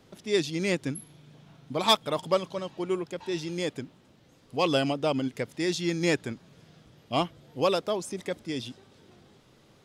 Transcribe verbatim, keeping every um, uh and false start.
كفتي جيناتن بالحق، راه قبل كنا نقولوا له كفتي جيناتن، والله يا مدام الكفتاجي ناتن ها ولا تو سي الكفتاجي.